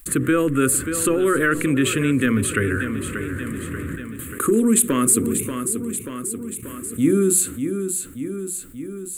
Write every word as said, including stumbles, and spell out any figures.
To build this solar air conditioning demonstrator. Cool responsibly. Use, use, use, use.